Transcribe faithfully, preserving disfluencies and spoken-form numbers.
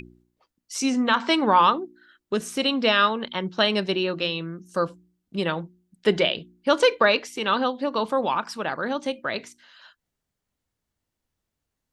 sees nothing wrong with sitting down and playing a video game for, you know, the day. He'll take breaks, you know, he'll, he'll go for walks, whatever. He'll take breaks.